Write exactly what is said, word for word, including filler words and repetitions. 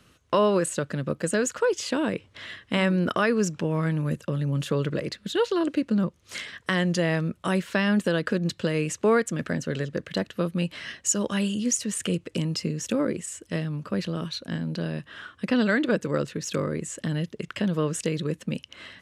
always stuck in a book because I was quite shy. Um, I was born with only one shoulder blade, which not a lot of people know. And um, I found that I couldn't play sports. My parents were a little bit protective of me. So I used to escape into stories um, quite a lot. And uh, I kind of learned about the world through stories, and it, it kind of always stayed with me.